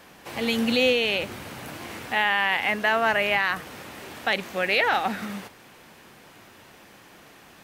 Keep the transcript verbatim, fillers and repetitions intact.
അല്ലെങ്കിൽ എന്താ പറയുക പരിപ്പുവടയോ